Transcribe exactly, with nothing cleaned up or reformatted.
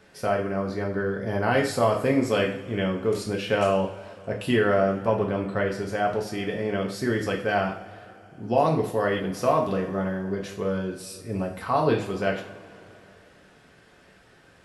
side when I was younger, and I saw things like, you know, Ghost in the Shell, Akira, Bubblegum Crisis, Appleseed, you know, series like that, long before I even saw Blade Runner, which was in like college was actually